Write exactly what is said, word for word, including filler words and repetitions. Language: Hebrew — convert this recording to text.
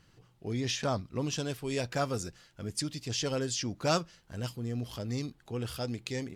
או יהיה שם, לא משנה איפה יהיה הקו הזה, המציאות תתיישר על איזשהו קו, אנחנו נהיה מוכנים, כל אחד מכם